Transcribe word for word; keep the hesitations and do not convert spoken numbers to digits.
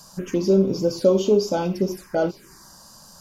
Centrism is the social scientist value